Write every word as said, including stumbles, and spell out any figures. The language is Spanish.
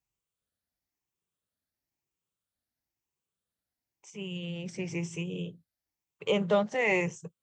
Sí, sí, sí, sí. Entonces,